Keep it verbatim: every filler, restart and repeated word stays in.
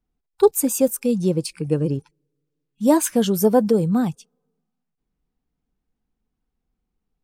Тут соседская девочка говорит: «Я схожу за водой, мать».